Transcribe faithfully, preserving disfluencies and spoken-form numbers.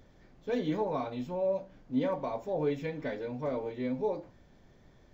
所以以后啊，你说你要把 for 回圈改成 while 回圈，或